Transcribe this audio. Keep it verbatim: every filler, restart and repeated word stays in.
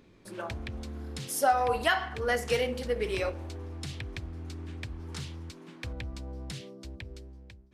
No. So, yep, let's get into the video.